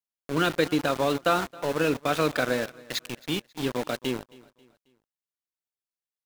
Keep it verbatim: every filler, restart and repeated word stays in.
Una petita volta obre el pas al carrer, esquifit i evocatiu.